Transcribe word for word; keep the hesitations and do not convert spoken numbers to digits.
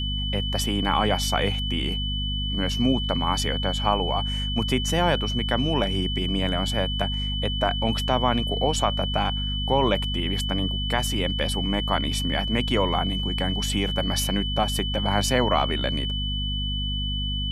että siinä ajassa ehtii myös muuttamaan asioita, jos haluaa. Mutta sitten se ajatus, mikä mulle hiipii mieleen, on se, että, että onko tämä vaan niinku osa tätä kollektiivista niinku käsienpesun mekanismia, että mekin ollaan niinku ikään kuin siirtämässä nyt taas sitten vähän seuraaville niitä